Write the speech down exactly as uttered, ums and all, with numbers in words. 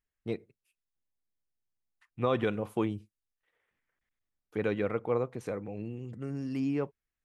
Ni- No, yo no fui, pero yo recuerdo que se armó un, un lío